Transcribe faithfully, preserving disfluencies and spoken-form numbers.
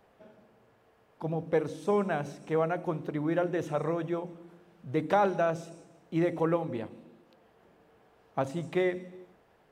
como personas que van a contribuir al desarrollo de Caldas y de Colombia. Así que